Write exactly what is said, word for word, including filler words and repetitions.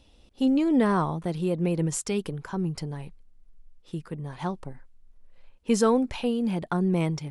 He knew now that he had made a mistake in coming tonight. He could not help her. His own pain had unmanned him.